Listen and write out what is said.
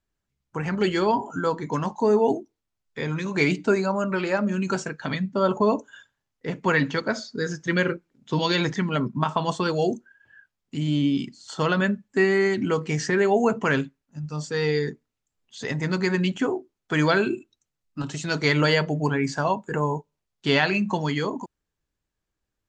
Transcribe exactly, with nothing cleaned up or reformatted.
Por ejemplo, yo lo que conozco de WoW, el único que he visto, digamos, en realidad, mi único acercamiento al juego es por el Chocas, de ese streamer, supongo que es el streamer más famoso de WoW, y solamente lo que sé de WoW es por él. Entonces, sí, entiendo que es de nicho, pero igual no estoy diciendo que él lo haya popularizado, pero que alguien como yo,